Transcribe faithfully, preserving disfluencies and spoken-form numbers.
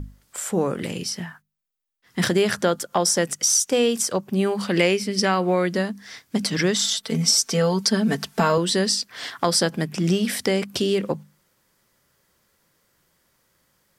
voorlezen. Een gedicht dat, als het steeds opnieuw gelezen zou worden, met rust, in stilte, met pauzes, als het met liefde keer op